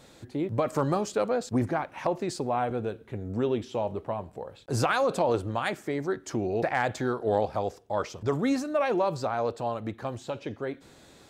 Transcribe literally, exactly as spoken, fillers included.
teeth. But for most of us, we've got healthy saliva that can really solve the problem for us. Xylitol is my favorite tool to add to your oral health arsenal. The reason that I love xylitol and it becomes such a great